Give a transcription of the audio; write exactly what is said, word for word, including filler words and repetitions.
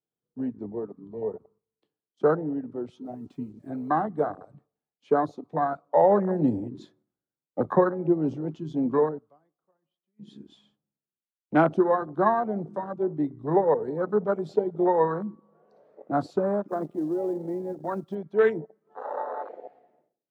Read the word of the Lord. Starting reading verse nineteen. And my God shall supply all your needs according to his riches and glory by Christ Jesus. Now to our God and Father be glory. Everybody say glory. Now say it like you really mean it. One, two, three.